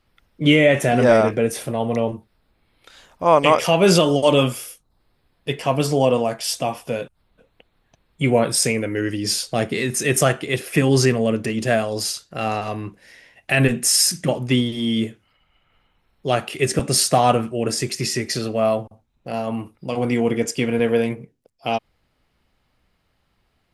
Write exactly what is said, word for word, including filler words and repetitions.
Yeah, it's Yeah. animated, but it's phenomenal. Oh, It no. covers a lot of it covers a lot of like stuff that you won't see in the movies. Like it's it's like it fills in a lot of details. Um, and it's got the like it's got the start of Order sixty-six as well. Um, like when the order gets given and everything.